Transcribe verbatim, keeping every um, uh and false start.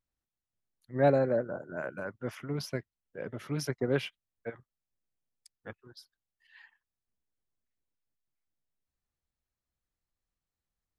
لا لا لا لا لا, لا. بفلوسك، بفلوسك يا باشا. فاهم؟ بفلوس.